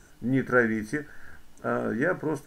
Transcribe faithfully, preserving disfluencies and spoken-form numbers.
не травите. Я просто